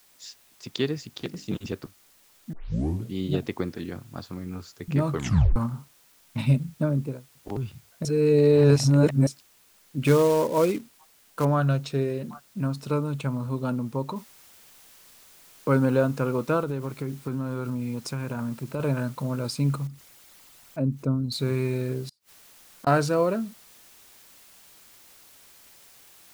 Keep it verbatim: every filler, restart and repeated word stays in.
Si quieres, si quieres, inicia tú. Y ya te cuento yo, más o menos, de qué no, fue. No, no mentira. Uy. Entonces, yo hoy, como anoche nos trasnochamos jugando un poco, pues me levanté algo tarde porque pues me dormí exageradamente tarde, eran como las cinco. Entonces, a esa hora